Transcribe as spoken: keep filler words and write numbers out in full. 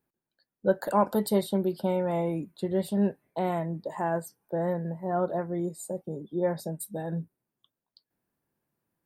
The competition became a tradition and has been held every second year since then.